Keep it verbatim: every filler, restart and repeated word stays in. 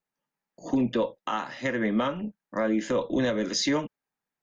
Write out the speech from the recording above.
Junto a Herbie Mann realizó una versión